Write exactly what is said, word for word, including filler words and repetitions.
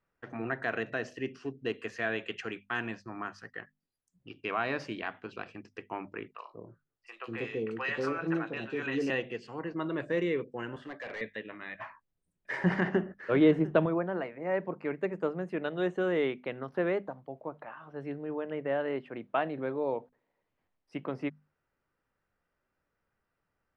como una carreta de street food de que sea de que choripanes nomás acá. Y te vayas y ya pues la gente te compre y todo. Oh. Siento, Siento que, que, que puede ser una alternativa. Yo le decía de que sobres, mándame feria y ponemos una carreta y la madera. Oye, sí está muy buena la idea, ¿eh? Porque ahorita que estás mencionando eso de que no se ve tampoco acá, o sea, sí es muy buena idea de choripán y luego si consigues